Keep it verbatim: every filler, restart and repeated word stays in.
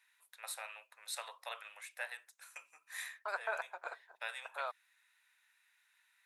ممكن مثلا ممكن مثال الطالب المجتهد فاهمني؟ فدي ممكن